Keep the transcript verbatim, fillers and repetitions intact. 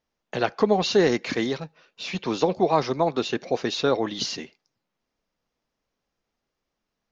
Elle a commencé à écrire suite aux encouragements de ses professeurs au lycée.